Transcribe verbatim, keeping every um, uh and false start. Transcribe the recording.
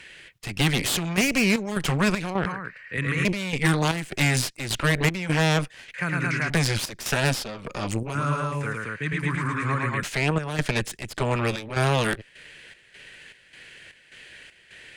to give you. So maybe you worked really hard, and maybe your life is, is great. Maybe you have kind of the trappings of success, of, of wealth, or maybe you worked really hard in your family life, and it's it's going really well, or